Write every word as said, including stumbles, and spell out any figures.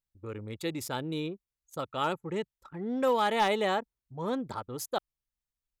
गर्मेच्या दिसांनी सकाळफुडें थंड वारें आयल्यार मन धादोसता.